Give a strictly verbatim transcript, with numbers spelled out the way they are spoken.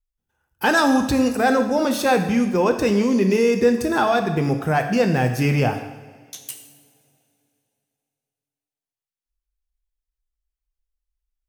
Ana hutun ranar goma sha biyu ga watan Yuni ne don tunawa da dimokuraɗiyyar Najeriya.